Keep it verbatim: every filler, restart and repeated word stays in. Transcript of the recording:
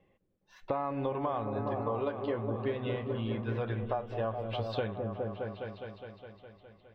Stan normalny, tylko lekkie ogłupienie i dezorientacja w przestrzeni.